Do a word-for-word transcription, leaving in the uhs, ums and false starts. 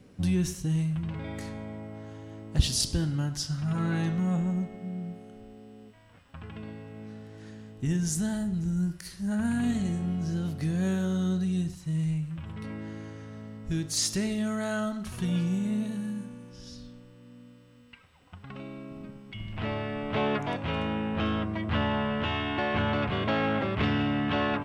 Do you think I should spend my time on? Is that the kind of girl, do you think, who'd stay around for years?